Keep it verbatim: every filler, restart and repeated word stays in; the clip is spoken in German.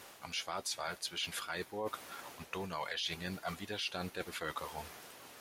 am Schwarzwald zwischen Freiburg und Donaueschingen am Widerstand der Bevölkerung.